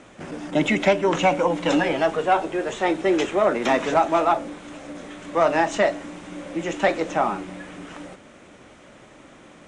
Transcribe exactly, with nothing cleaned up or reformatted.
Don't you take your jacket off to me, you know, because I can do the same thing as well, you know, if you like. Well, I, well, that's it. You just take your time.